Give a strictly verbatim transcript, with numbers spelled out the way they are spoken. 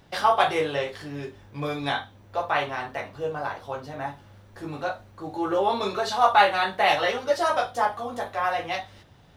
เข้าประเด็นเลยคือมึงอ่ะก็ไปงานแต่งเพื่อนมาหลายคนใช่ไหมคือมึงก็กูกูรู้ว่ามึงก็ชอบไปงานแต่งอะไรมึงก็ชอบแบบจัดกงจัดการอะไรเงี้ย